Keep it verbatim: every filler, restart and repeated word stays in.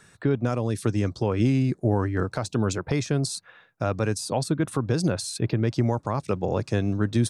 good not only for the employee or your customers or patients, uh, but it's also good for business. It can make you more profitable. It can reduce